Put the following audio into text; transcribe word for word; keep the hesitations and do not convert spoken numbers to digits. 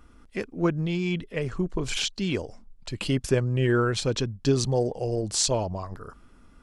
It would need a hoop of steel to keep them near such a dismal old sawmonger.